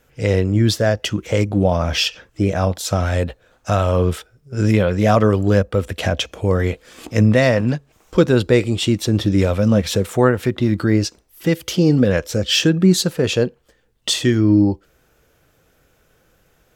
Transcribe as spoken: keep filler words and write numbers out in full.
and use that to egg wash the outside of the, you know, the outer lip of the khachapuri. And then put those baking sheets into the oven, like I said, four hundred fifty degrees, fifteen minutes. That should be sufficient to